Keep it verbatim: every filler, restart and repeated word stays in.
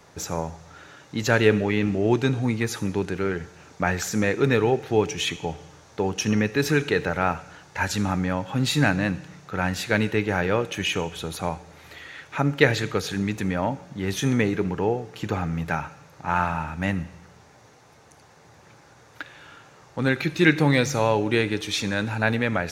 그래서 이 자리에 모인 모든 홍익의 성도들을 말씀의 은혜로 부어주시고 또 주님의 뜻을 깨달아 다짐하며 헌신하는 그러한 시간이 되게 하여 주시옵소서. 함께 하실 것을 믿으며 예수님의 이름으로 기도합니다. 아멘. 오늘 큐티를 통해서 우리에게 주시는 하나님의 말씀